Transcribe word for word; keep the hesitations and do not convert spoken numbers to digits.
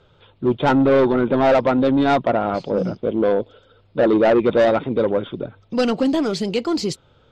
luchando con el tema de la pandemia para poder hacerlo realidad y que toda la gente lo pueda disfrutar. Bueno, cuéntanos, ¿en qué consiste